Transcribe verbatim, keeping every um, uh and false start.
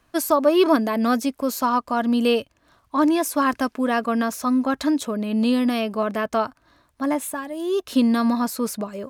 मेरो सबैभन्दा नजिकको सहकर्मीले अन्य स्वार्थ पुरा गर्न सङ्गठन छोड्ने निर्णय गर्दा त मलाई साह्रै खिन्न महसुस भयो।